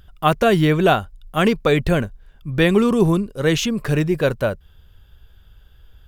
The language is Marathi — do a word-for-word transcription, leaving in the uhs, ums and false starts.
आता येवला आणि पैठण, बेंगळुरूहून रेशीम खरेदी करतात.